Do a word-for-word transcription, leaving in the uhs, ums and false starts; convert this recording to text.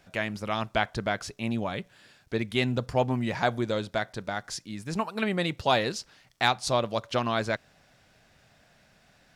games that aren't back-to-backs anyway. But again, the problem you have with those back-to-backs is there's not going to be many players outside of like John Isaac